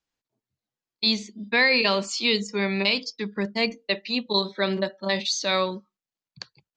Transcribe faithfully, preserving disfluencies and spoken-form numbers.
These burial suits were made to protect the people from the flesh soul.